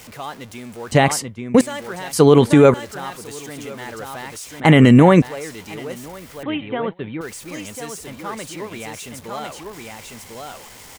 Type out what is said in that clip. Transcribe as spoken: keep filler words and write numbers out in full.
Caught in a Doom Vortex was I perhaps a little too over the top with the stringent matter of facts and an annoying player to deal with? Please tell us of your experiences and comment your reactions below.